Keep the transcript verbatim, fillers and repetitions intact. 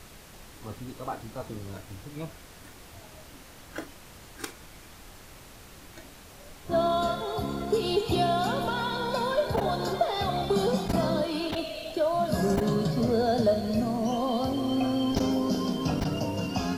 Và quý vị các bạn chúng ta cùng thưởng thức nhé. Thì chờ bao nỗi buồn theo bước đời, cho dù chưa lần nói